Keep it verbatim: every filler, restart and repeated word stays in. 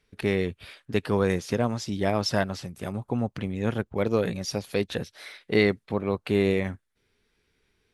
que, de que obedeciéramos y ya, o sea, nos sentíamos como oprimidos, recuerdo, en esas fechas, eh, por lo que